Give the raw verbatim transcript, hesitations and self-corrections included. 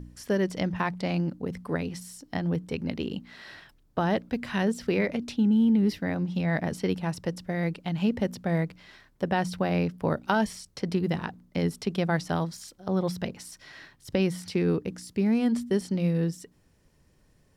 so that it's impacting with grace and with dignity. But because we're a teeny newsroom here at CityCast Pittsburgh and Hey Pittsburgh, the best way for us to do that is to give ourselves a little space, space to experience this news